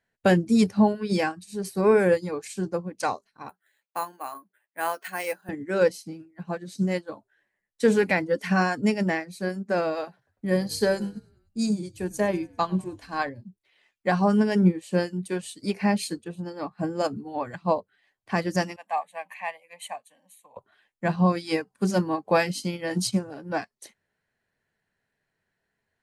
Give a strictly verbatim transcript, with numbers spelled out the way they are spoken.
本地通一样，就是所有人有事都会找他帮忙，然后他也很热心，然后就是那种，就是感觉他那个男生的人生意义就在于帮助他人，然后那个女生就是一开始就是那种很冷漠，然后他就在那个岛上开了一个小诊所，然后也不怎么关心人情冷暖。